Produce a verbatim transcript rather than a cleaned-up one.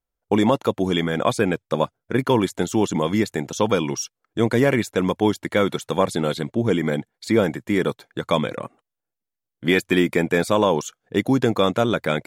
oli matkapuhelimeen asennettava rikollisten suosima viestintäsovellus, jonka järjestelmä poisti käytöstä varsinaisen puhelimen, sijaintitiedot ja kameran. Viestiliikenteen salaus ei kuitenkaan tälläkään